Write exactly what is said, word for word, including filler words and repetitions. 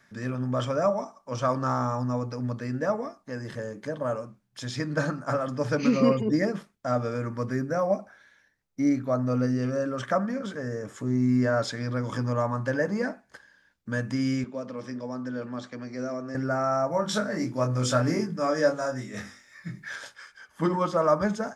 Me dieron un vaso de agua, o sea, una, una bote- un botellín de agua, que dije, qué raro, se sientan a las doce menos diez a beber un botellín de agua. Y cuando le llevé los cambios, eh, fui a seguir recogiendo la mantelería, metí cuatro o cinco manteles más que me quedaban en la bolsa y cuando salí no había nadie. Fuimos a la mesa